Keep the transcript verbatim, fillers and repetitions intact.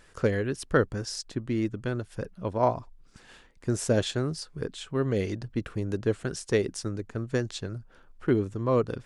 declared its purpose to be the benefit of all. Concessions which were made between the different states in the convention prove the motive.